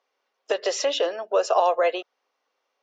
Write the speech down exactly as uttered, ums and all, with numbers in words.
The decision was already